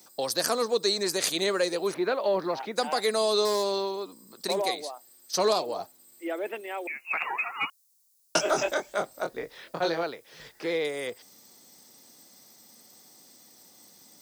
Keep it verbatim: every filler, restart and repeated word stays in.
¿Os dejan los botellines de ginebra y de whisky y tal, o os los quitan para que no do... trinquéis? Solo agua. Solo agua. Y a veces ni agua. Vale, vale, vale. Que...